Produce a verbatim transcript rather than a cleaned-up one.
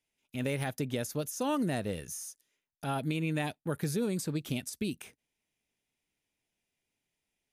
and they'd have to guess what song that is, uh, meaning that we're kazooing, so we can't speak.